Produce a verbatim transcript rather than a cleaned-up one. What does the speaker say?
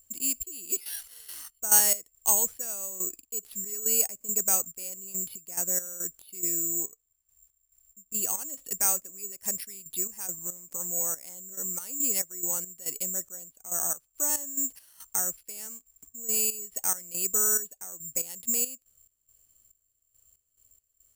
E P. But also, it's really, I think, about banding together to be honest about that we as a country do have room for more, and reminding everyone that immigrants are our friends, our families, our neighbors, our bandmates.